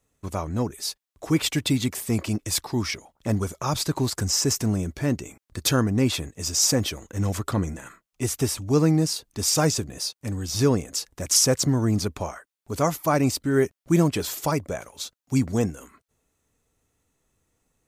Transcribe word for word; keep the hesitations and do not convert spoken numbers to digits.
without notice. Quick strategic thinking is crucial, and with obstacles consistently impending, determination is essential in overcoming them. It's this willingness, decisiveness, and resilience that sets Marines apart. With our fighting spirit, we don't just fight battles, we win them.